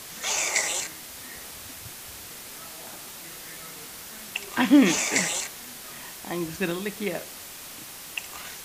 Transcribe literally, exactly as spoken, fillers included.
I'm just gonna lick you up.